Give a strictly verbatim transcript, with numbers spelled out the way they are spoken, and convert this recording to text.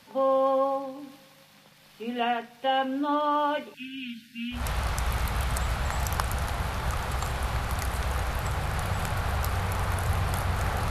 Ó, születtem nagy és kis.